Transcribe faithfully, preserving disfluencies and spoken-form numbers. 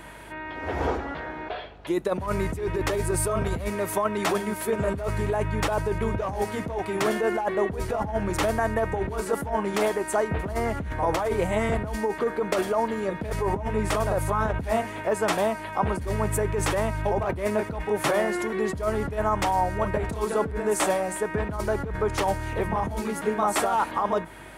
Get the money till the days are sunny. Ain't it funny when you feeling lucky like you about to do the hokey pokey? Win the lotto with the homies. Man, I never was a phony. Had a tight plan. My right hand, no more cooking bologna and pepperonis on that frying pan. As a man, I must go and take a stand. Hope I gain a couple fans through this journey that I'm on. One day toes up in the sand, sipping on that good Patron. If my homies leave my side, I'ma